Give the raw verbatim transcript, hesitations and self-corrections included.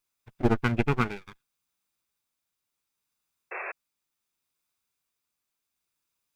urutan gitu kali ya.